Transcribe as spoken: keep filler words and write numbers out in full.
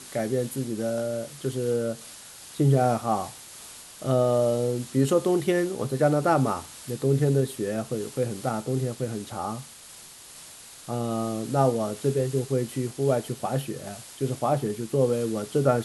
改变自己的就是兴趣爱好。呃，比如说冬天，我在加拿大嘛，那冬天的雪会会很大，冬天会很长。呃，那我这边就会去户外去滑雪，就是滑雪就作为我这段